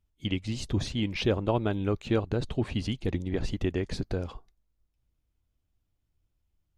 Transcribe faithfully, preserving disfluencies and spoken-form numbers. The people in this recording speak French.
Il existe aussi une chaire Norman Lockyer d'astrophysique à l'université d'Exeter.